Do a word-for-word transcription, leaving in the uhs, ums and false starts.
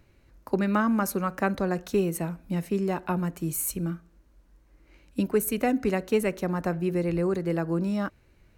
Come mamma sono accanto alla Chiesa, mia figlia amatissima. In questi tempi la Chiesa è chiamata a vivere le ore dell'agonia